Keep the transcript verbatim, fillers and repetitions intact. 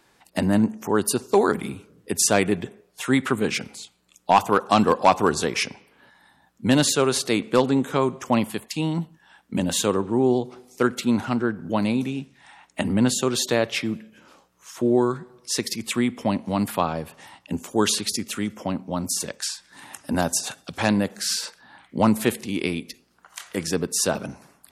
And then for its authority, it cited three provisions author, under authorization. Minnesota State Building Code twenty fifteen, Minnesota Rule thirteen hundred dash one eighty, and Minnesota Statute four sixty-three point one five and four sixty-three point one six. And that's Appendix one fifty-eight, Exhibit seven.